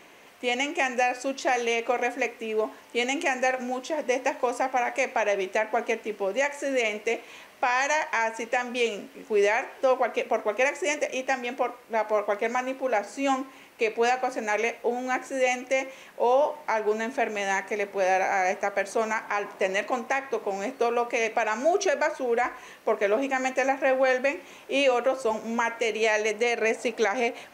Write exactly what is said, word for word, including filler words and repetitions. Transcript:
Tienen que andar su chaleco reflectivo, tienen que andar muchas de estas cosas. ¿Para qué? Para evitar cualquier tipo de accidente, para así también cuidar todo cualquier, por cualquier accidente y también por, por cualquier manipulación que pueda ocasionarle un accidente o alguna enfermedad que le pueda dar a esta persona al tener contacto con esto, lo que para muchos es basura, porque lógicamente las revuelven, y otros son materiales de reciclaje.